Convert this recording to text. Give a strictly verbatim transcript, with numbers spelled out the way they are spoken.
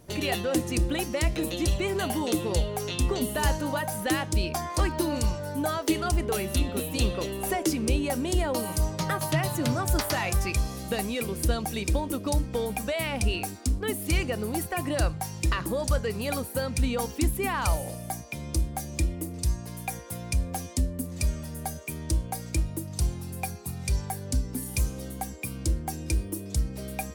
Criador de playbacks de Pernambuco. Contato WhatsApp oito um nove nove dois cinco cinco sete seis seis um. Acesse o nosso site danilo sample ponto com ponto br. Nos siga no Instagram, arroba Danilo Sample Oficial.